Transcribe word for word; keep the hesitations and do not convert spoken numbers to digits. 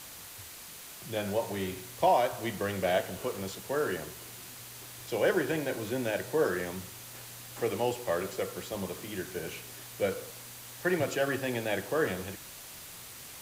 Then what we caught, we'd bring back and put in this aquarium. So everything that was in that aquarium, for the most part, except for some of the feeder fish, but pretty much everything in that aquarium had